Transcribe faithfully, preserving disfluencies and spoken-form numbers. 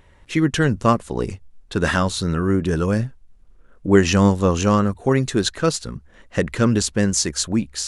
She returned thoughtfully to the house in the Rue de l'Ouest, where Jean Valjean, according to his custom, had come to spend six weeks.